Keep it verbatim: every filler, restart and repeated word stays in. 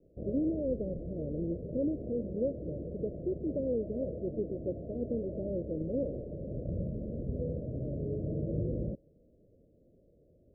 We know dot com and use promo code LISTEN to get fifty dollars off your purchase of five hundred dollars or more.